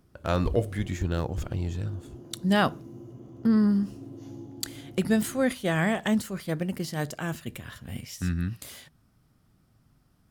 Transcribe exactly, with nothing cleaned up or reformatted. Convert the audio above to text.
Aan of Beauty Journaal of aan jezelf? Nou, mm, ik ben vorig jaar, eind vorig jaar, ben ik in Zuid-Afrika geweest. Mm-hmm.